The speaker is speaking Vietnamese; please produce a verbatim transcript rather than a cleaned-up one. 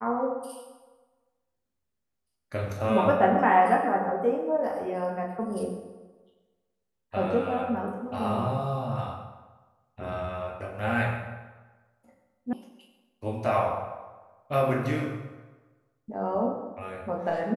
Đâu, Cần một cái Thơ. tỉnh mà rất là nổi tiếng với lại ờ, ngành công nghiệp hồi trước đó, ờ, nổi tiếng với công nghiệp. ờ, ờ, Đồng Nai. Vũng Tàu. Ờ, Bình Dương. Đúng, Rồi. một tỉnh.